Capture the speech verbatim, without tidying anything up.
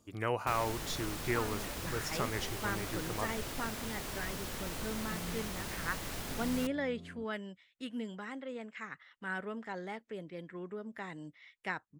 You know how to deal with with some issues when they do come up. ความถนัดรายบุคคลเพิ่มมากขึ้นนะคะวันนี้เลยชวนอีกหนึ่งบ้านเรียนค่ะมาร่วมกันแลกเปลี่ยนเรียนรู้ร่วมกันกับ